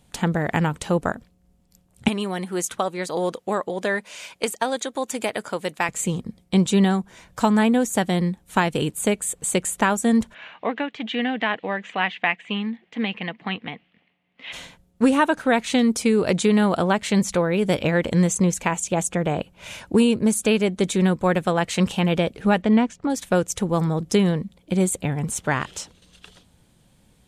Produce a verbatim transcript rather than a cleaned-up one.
September and October. Anyone who is twelve years old or older is eligible to get a COVID vaccine. In Juneau, call nine oh seven, five eight six, six thousand or go to juneau.org slash vaccine to make an appointment. We have a correction to a Juneau election story that aired in this newscast yesterday. We misstated the Juneau Board of Election candidate who had the next most votes to Will Muldoon. It is Aaron Spratt.